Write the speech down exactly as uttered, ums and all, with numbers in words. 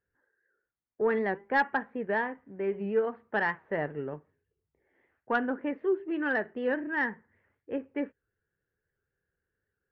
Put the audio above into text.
o en la capacidad de Dios para hacerlo. Cuando Jesús vino a la tierra, este